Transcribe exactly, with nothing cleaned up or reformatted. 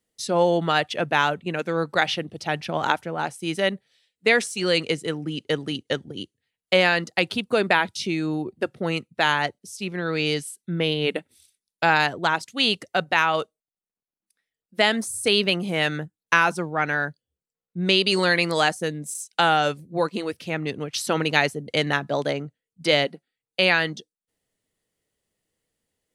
so much about, you know, the regression potential after last season. Their ceiling is elite, elite, elite. And I keep going back to the point that Steven Ruiz made uh, last week about them saving him as a runner, maybe learning the lessons of working with Cam Newton, which so many guys in, in that building did. And